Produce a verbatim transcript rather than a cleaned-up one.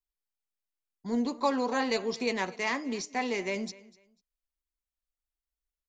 Munduko lurralde guztien artean biztanle dentsena duen lurraldea da.